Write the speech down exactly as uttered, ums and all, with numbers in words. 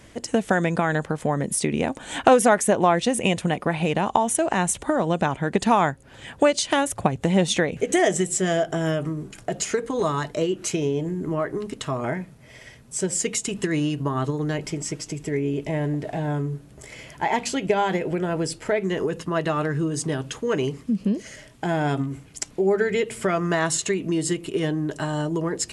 to the Furman Garner Performance Studio. Ozarks at Large's Antoinette Grajeda also asked Pearl about her guitar, which has quite the history. It does. It's a um, a triple aught eighteen Martin guitar. It's a sixty-three model, nineteen sixty-three, and um, I actually got it when I was pregnant with my daughter, who is now twenty. Mm-hmm. Um, ordered it from Mass Street Music in uh, Lawrence,